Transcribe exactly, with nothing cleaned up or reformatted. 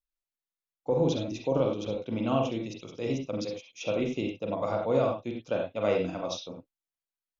Kohus andis korralduse kriminaalsüüdistuste esitamiseks Sharifi, tema kahe poja, tütre ja väimehe vastu.